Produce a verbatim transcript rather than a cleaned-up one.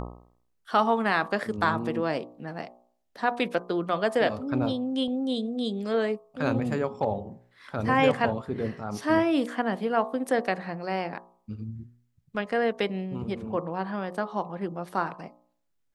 เข้าห้องน้ำก็คืออืตามไปด้วยมนั่นแหละถ้าปิดประตูน้องก็จะเหรแบบอขนาดงิงงิงงิงงิงเลยอืมขนาดไม่ใช่เจ้าของขนาดใช่ไม่ใช่เจ้าขค่ะองก็คือเดินตามใช่ใช่ไหมขณะที่เราเพิ่งเจอกันครั้งแรกอ่ะอืมมันก็เลยเป็นอืเหตุผลมว่าทำไมเจ้าของเขาถึงมาฝากแหละ